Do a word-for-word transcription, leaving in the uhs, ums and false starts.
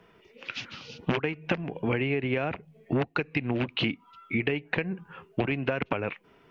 உடைத்தம் வழியறியார் ஊக்கத்தின் ஊக்கி, இடைக்கண் முறிந்தார் பலர்.